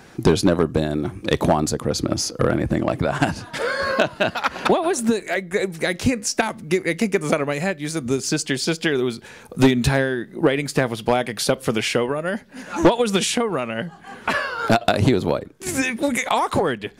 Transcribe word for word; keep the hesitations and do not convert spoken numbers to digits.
there's never been a Kwanzaa Christmas or anything like that. What was the? I, I can't stop. Get, I can't get this out of my head. You said the sister sister. There was the entire writing staff was black except for the showrunner. What was the showrunner? Uh, uh, he was white. Awkward.